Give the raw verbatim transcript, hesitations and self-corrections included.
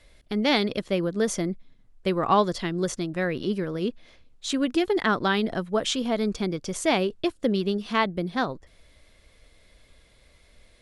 And then, if they would listen, they were all the time listening very eagerly, she would give an outline of what she had intended to say if the meeting had been held.